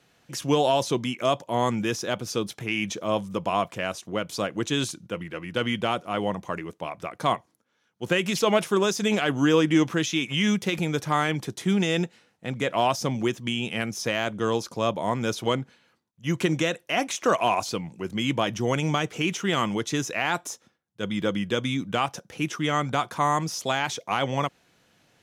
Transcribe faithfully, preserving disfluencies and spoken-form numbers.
will also be up on this episode's page of the Bobcast website, which is w w w dot i wanna party with bob dot com. Well, thank you so much for listening. I really do appreciate you taking the time to tune in and get awesome with me and Sad Girls Club on this one. You can get extra awesome with me by joining my Patreon, which is at w w w dot patreon dot com slash I wanna